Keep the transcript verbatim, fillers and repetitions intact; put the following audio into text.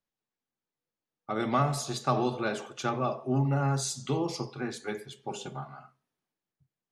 Además, esta voz la escuchaba unas dos o tres veces por semana.